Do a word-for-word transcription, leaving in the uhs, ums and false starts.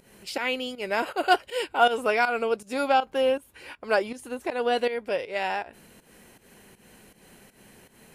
shining, and I, I was like, I don't know what to do about this. I'm not used to this kind of weather, but yeah.